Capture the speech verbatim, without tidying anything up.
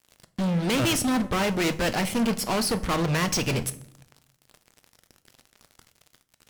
Maybe uh, it's not bribery, but I think it's also problematic in its